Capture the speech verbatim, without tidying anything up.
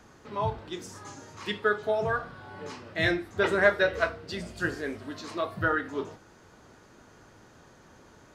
Malt gives deeper color and doesn't have that astringent, which is not very good.